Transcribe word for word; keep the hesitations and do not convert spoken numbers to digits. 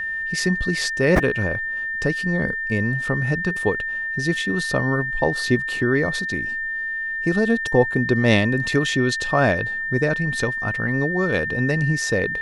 He simply stared at her, taking her in from head to foot as if she was some repulsive curiosity. He let her talk and demand until she was tired, without himself uttering a word, and then he said,